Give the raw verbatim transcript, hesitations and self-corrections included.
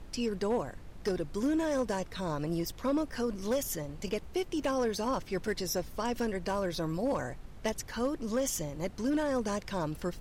to your door. Go to Blue Nile dot com and use promo code LISTEN to get fifty dollars off your purchase of five hundred dollars or more. That's code LISTEN at Blue Nile dot com for